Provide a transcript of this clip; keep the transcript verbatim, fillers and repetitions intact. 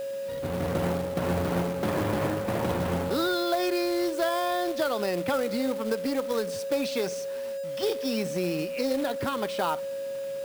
Ladies and gentlemen, coming to you from the beautiful and spacious Geek Easy in a comic shop